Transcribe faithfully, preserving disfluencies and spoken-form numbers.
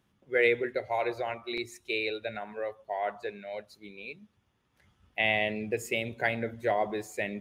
we're able to horizontally scale the number of pods and nodes we need. And the same kind of job is sent